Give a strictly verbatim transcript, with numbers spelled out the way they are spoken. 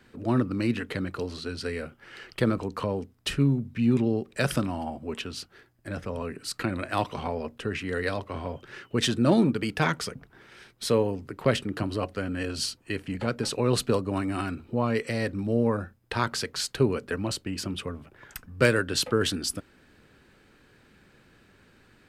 One of the major chemicals is a, a chemical called two butyl ethanol, which is an ethanol. It's kind of an alcohol, a tertiary alcohol, which is known to be toxic. So the question comes up then is, if you got this oil spill going on, why add more toxics to it? There must be some sort of better dispersants.